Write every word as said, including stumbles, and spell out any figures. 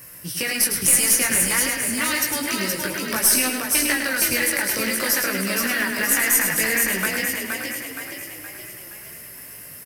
Ligera insuficiencia renal no es motivo de preocupación, en tanto los fieles católicos se reunieron en la plaza de San Pedro en el Valle